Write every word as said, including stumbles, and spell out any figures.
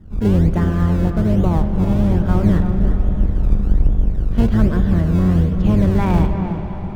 เปลี่ยนจานแล้วก็ไปบอกแม่เขาน่ะให้ทำอาหารใหม่แค่นั้นแหละ